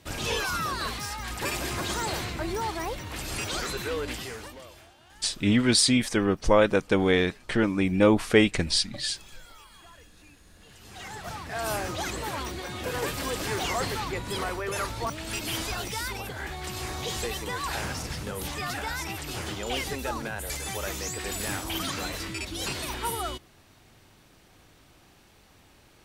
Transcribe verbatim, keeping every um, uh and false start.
Are you alright? Visibility here is low. He received the reply that there were currently no vacancies. Gets in my way when I'm flying. Facing your past is no easy task. The only thing that matters is what I make of it now, right?